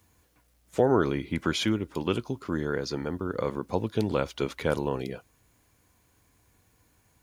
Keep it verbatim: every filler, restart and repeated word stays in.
Formerly, he pursued a political career as a member of Republican Left of Catalonia.